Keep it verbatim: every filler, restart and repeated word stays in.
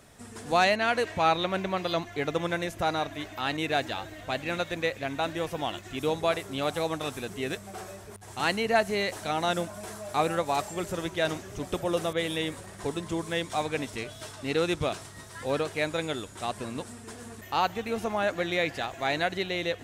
Wayanad parliament മണ്ഡലം ഇടതുമുന്നണി സ്ഥാനാർത്ഥി ആനി രാജ പര്യടനത്തിന്റെ രണ്ടാം ദിവസമാണ് തിരുവമ്പാടി നിയോജക മണ്ഡലത്തിലെത്തിയത്. ആനി രാജയെ കാണാനും അവരുടെ വാക്കുകൾ ശ്രവിക്കാനും ചുട്ടുപൊള്ളുന്ന വെയിലിനെയും കൊടും ചൂടിനെയും അവഗണിച്ച് നിരവധി പേർ ഓരോ കേന്ദ്രങ്ങളിലും കാത്തുനിന്നു. ആദ്യ ദിവസമായ വെള്ളിയാഴ്ച വയനാട് ജില്ലയിലെ